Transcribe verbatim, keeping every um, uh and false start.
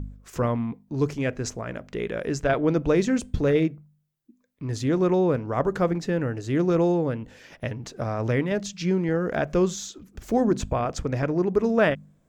from looking at this lineup data is that when the Blazers played Nassir Little and Robert Covington, or Nassir Little and and uh, Larry Nance Junior at those forward spots when they had a little bit of length,